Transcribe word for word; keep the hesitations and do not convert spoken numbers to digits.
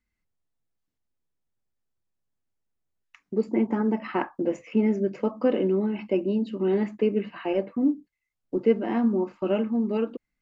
بص انت عندك حق، بس في ناس بتفكر ان هم محتاجين شغلانة ستيبل في حياتهم، وتبقى موفرة لهم برضو